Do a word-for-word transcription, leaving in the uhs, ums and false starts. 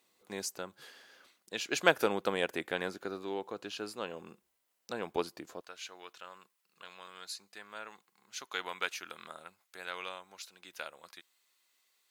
néztem, és, és megtanultam értékelni ezeket a dolgokat, és ez nagyon, nagyon pozitív hatása volt rám, megmondom őszintén, mert sokkal jobban becsülöm már például a mostani gitáromat is.